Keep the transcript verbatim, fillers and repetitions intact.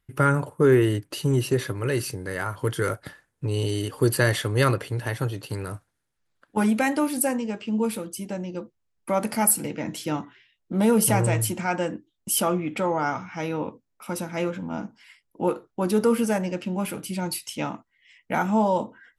一般会听一些什么类型的呀？或者你会在什么样的平台上去听呢？我一般都是在那个苹果手机的那个 Broadcast 里边听，没有下载其嗯，他的小宇宙啊，还有好像还有什么，我我就都是在那个苹果手机上去听。然后